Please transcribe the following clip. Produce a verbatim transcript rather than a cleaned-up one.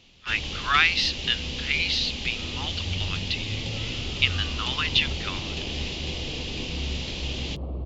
May grace and peace be multiplied to you in the knowledge of God